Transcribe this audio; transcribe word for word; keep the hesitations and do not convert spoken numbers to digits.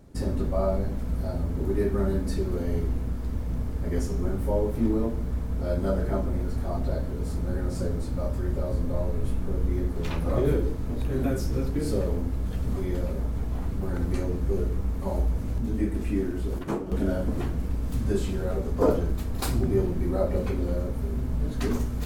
attempt to buy, um, but we did run into a, I guess, a windfall, if you will. Uh, another company has contacted us, and they're going to save us about three thousand dollars per vehicle. Good. Okay. That's that's good. So we uh, we're going to be able to put all the new computers that we're looking at this year out of the budget. We'll be able to be wrapped up into that. That's good.